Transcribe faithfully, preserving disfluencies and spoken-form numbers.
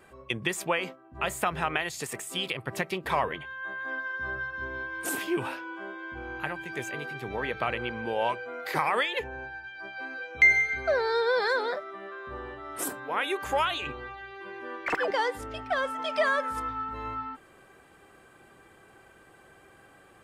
In this way, I somehow managed to succeed in protecting Karin. Phew. I don't think there's anything to worry about anymore. Karin? Uh... Why are you crying? Because, because, because...